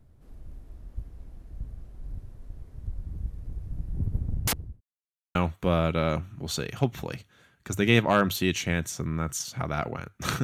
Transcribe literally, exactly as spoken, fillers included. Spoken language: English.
No, but uh, we'll see. Hopefully, because they gave R M C a chance, and that's how that went.